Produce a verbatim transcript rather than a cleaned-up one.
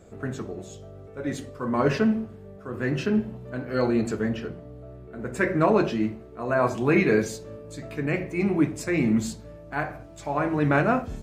principles. That is promotion, prevention, and early intervention. And the technology allows leaders to connect in with teams at timely manner